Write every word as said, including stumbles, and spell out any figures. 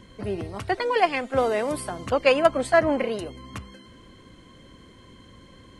vivimos. Te tengo el ejemplo de un santo que iba a cruzar un río.